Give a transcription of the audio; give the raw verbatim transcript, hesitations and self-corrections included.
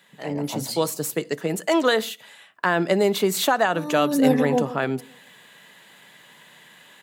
and then she's forced to speak the Queen's English, um, and then she's shut out of jobs oh, in no. rental homes.